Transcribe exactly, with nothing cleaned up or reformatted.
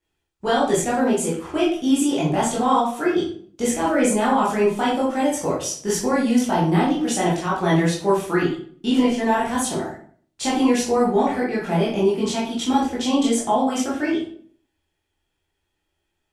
Well, Discover makes it quick, easy, and best of all, free. Discover is now offering FICO credit scores, the score used by ninety percent of top lenders, for free, even if you're not a customer. Checking your score won't hurt your credit, and you can check each month for changes, always for free.